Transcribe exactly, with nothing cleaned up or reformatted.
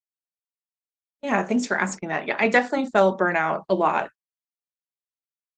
Yeah, thanks for asking that. Yeah, I definitely felt burnout a lot